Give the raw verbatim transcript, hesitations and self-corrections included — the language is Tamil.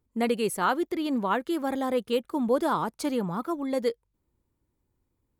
நடிகை சாவித்திரியின் வாழ்க்கை வரலாறை கேட்கும்போது ஆச்சரியமாக உள்ளது